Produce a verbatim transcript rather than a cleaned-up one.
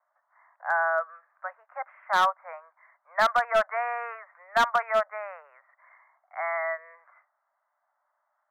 Um, but he kept shouting, "Number your days, number your days." And